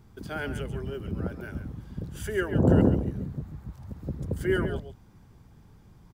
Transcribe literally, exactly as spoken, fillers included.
the times that we're living right now. Fear will cripple you. Fear will